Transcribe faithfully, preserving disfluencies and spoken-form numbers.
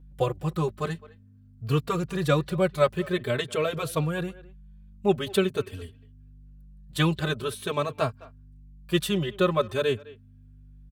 ପର୍ବତ ଉପରେ ଦ୍ରୁତଗତିରେ ଯାଉଥିବା ଟ୍ରାଫିକ୍‌ରେ ଗାଡ଼ି ଚଳାଇବା ସମୟରେ ମୁଁ ବିଚଳିତ ଥିଲି, ଯେଉଁଠାରେ ଦୃଶ୍ୟମାନତା କିଛି ମିଟର ମଧ୍ୟରେ